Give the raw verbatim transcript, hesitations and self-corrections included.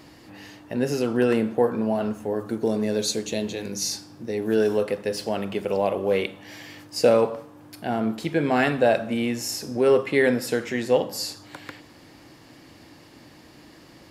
And this is a really important one for Google and the other search engines. They really look at this one and give it a lot of weight. So um, keep in mind that these will appear in the search results.